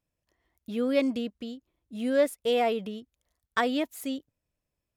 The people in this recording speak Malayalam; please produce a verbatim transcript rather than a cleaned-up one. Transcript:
U N D P, U S A I D, I F C